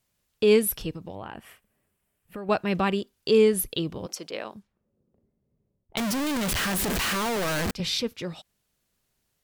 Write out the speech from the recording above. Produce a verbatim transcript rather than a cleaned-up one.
is capable of, for what my body is able to do. And doing this has the power to shift your